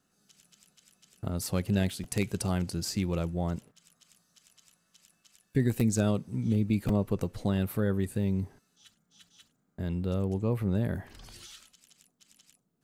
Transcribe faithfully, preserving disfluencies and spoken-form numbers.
uh, so I can actually take the time to see what I want. Figure things out, maybe come up with a plan for everything, and uh, we'll go from there.